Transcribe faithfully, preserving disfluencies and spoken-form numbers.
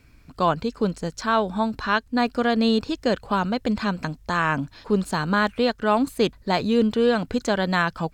ก่อนที่คุณจะเช่าห้องพักในกรณีที่เกิดความไม่เป็นธรรมต่างๆคุณสามารถเรียกร้องสิทธิ์และยื่นเรื่องพิจารณาขอ